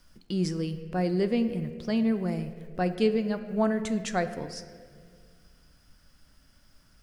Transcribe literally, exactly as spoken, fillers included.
Easily, by living in a plainer way, by giving up one or two trifles.